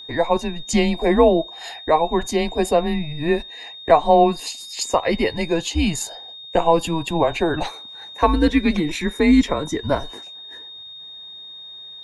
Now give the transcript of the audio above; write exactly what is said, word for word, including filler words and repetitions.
然后就煎一块肉，然后或者煎一块三文鱼，然后撒一点那个 cheese， 然后就就完事儿了。他们的这个饮食非常简单。